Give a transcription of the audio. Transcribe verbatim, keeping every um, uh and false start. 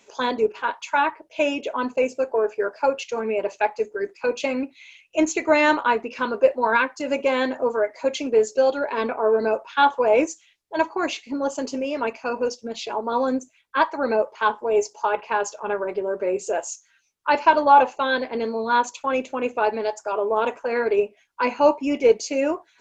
Plan, Do, Pat, Track page on Facebook, or if you're a coach, join me at Effective Group Coaching. Instagram, I've become a bit more active again over at Coaching Biz Builder and our Remote Pathways. And of course, you can listen to me and my co-host Michelle Mullins at the Remote Pathways podcast on a regular basis. I've had a lot of fun, and in the last twenty, twenty-five minutes got a lot of clarity. I hope you did too.